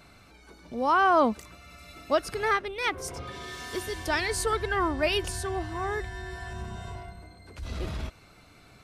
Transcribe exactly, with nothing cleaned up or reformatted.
Whoa. What's gonna happen next? Is the dinosaur gonna rage so hard?